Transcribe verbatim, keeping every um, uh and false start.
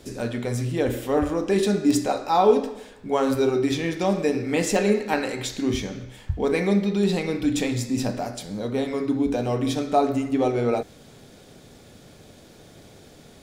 As you can see here, first rotation, distal out. Once the rotation is done, then mesial in and extrusion. What I'm going to do is I'm going to change this attachment. Okay, I'm going to put an horizontal gingival bevel attachment.